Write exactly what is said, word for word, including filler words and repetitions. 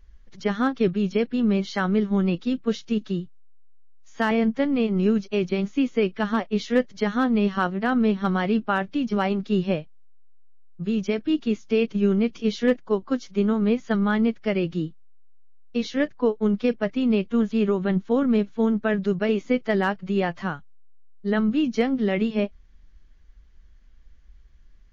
जहां के बीजेपी में शामिल होने की पुष्टि की। सायंतन ने न्यूज एजेंसी से कहा, इशरत जहां ने हावड़ा में हमारी पार्टी ज्वाइन की है। बीजेपी की स्टेट यूनिट इशरत को कुछ दिनों में सम्मानित करेगी। इशरत को उनके पति ने दो हज़ार चौदह में फोन पर दुबई से तलाक दिया था। लंबी जंग लड़ी है।